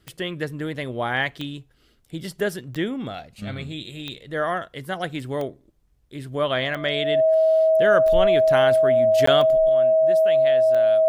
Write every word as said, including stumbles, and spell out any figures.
interesting, doesn't do anything wacky. He just doesn't do much. Mm-hmm. I mean, he, he there aren't. It's not like he's well he's well animated. There are plenty of times where you jump on. This thing has uh,